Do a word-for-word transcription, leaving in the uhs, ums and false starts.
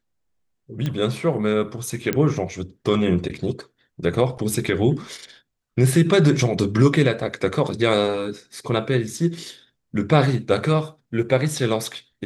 Oui, bien sûr, mais pour Sekiro, genre, je vais te donner une technique. D'accord? Pour Sekiro, n'essaye pas de, genre, de bloquer l'attaque. D'accord? Il y a ce qu'on appelle ici le pari. D'accord? Le pari, c'est lorsque